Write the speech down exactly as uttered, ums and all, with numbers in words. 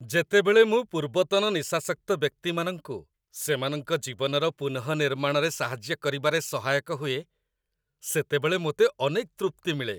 ଯେତେବେଳେ ମୁଁ ପୂର୍ବତନ ନିଶାସକ୍ତ ବ୍ୟକ୍ତିମାନଙ୍କୁ ସେମାନଙ୍କ ଜୀବନର ପୁନଃନିର୍ମାଣରେ ସାହାଯ୍ୟ କରିବାରେ ସହାୟକ ହୁଏ, ସେତେବେଳେ ମୋତେ ଅନେକ ତୃପ୍ତି ମିଳେ।